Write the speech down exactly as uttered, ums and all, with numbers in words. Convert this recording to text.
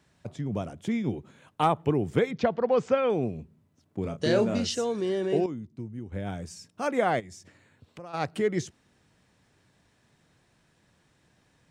Baratinho, baratinho. Aproveite a promoção. Por apenas até o bichão mesmo, hein? oito mil reais. Aliás, para aqueles